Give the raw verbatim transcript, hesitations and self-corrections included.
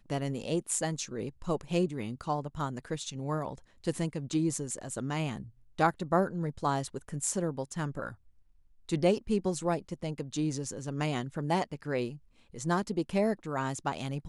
that in the eighth century Pope Hadrian called upon the Christian world to think of Jesus as a man, Doctor Burton replies with considerable temper. To date people's right to think of Jesus as a man from that decree is not to be characterized by any